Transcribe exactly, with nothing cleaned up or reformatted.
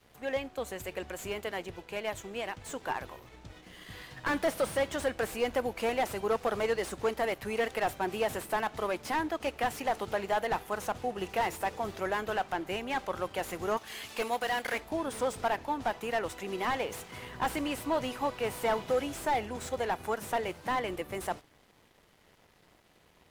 violentos desde que el presidente Nayib Bukele asumiera su cargo. Ante estos hechos, el presidente Bukele aseguró por medio de su cuenta de Twitter que las pandillas están aprovechando que casi la totalidad de la fuerza pública está controlando la pandemia, por lo que aseguró que moverán recursos para combatir a los criminales. Asimismo, dijo que se autoriza el uso de la fuerza letal en defensa